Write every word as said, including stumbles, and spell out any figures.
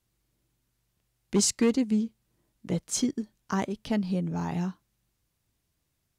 Beskytte vi, hvad tid ej kan henvejre.